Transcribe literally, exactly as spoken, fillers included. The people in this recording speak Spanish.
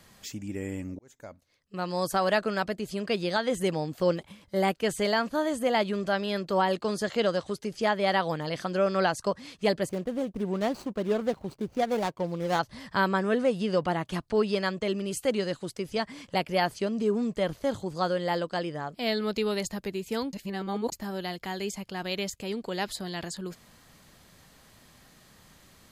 Sirire en Huesca. Vamos ahora con una petición que llega desde Monzón, la que se lanza desde el Ayuntamiento al consejero de Justicia de Aragón, Alejandro Nolasco, y al presidente del Tribunal Superior de Justicia de la Comunidad, a Manuel Bellido, para que apoyen ante el Ministerio de Justicia la creación de un tercer juzgado en la localidad. El motivo de esta petición, que ha manifestado el alcalde Isa Claver, es que hay un colapso en la resolución